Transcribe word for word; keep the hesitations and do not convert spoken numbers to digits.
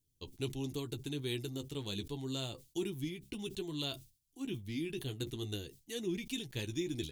സ്വപ്നപൂന്തോട്ടത്തിന് വേണ്ടുന്നത്ര വലിപ്പമുള്ള ഒരു വീട്ടുമുറ്റമുള്ള ഒരു വീട് കണ്ടെത്തുമെന്ന് ഞാൻ ഒരിക്കലും കരുതിയിരുന്നില്ല.